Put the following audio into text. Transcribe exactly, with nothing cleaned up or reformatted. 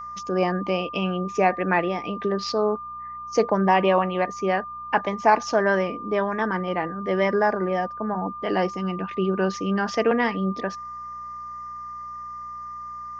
estudiante en iniciar primaria, incluso secundaria o universidad, a pensar solo de, de una manera, ¿no? De ver la realidad como te la dicen en los libros y no hacer una introspección